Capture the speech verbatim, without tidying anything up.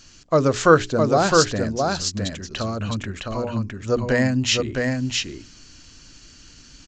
are the first and, last, first and last stanzas of Mister Todd Hunter's poem, The Banshee. The Banshee.